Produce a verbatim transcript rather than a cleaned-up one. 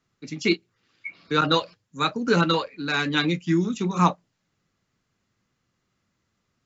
chính trị từ Hà Nội, và cũng từ Hà Nội là nhà nghiên cứu Trung Quốc học